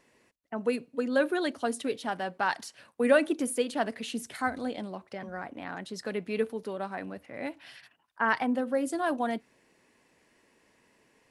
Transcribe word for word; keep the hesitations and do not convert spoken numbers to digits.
And we we live really close to each other, but we don't get to see each other because she's currently in lockdown right now, and she's got a beautiful daughter home with her. Uh, and the reason I wanted